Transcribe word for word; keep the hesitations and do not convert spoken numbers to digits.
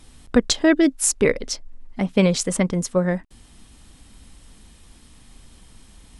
Perturbed spirit. I finished the sentence for her.